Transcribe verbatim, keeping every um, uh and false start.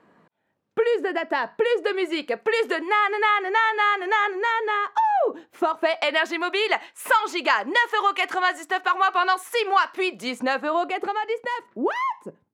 Plus de data, plus de musique, plus de nananananananananana. Oh, forfait énergie mobile, cent gigas, neuf euros quatre-vingt-dix-neuf par mois pendant six mois, puis dix-neuf euros quatre-vingt-dix-neuf. What?